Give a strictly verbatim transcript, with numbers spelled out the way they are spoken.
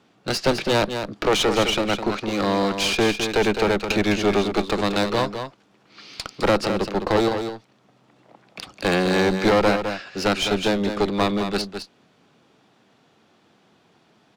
Następnie proszę zawsze na kuchni o trzy cztery torebki ryżu rozgotowanego. Wracam do pokoju. Biorę zawsze dżemik od mamy bez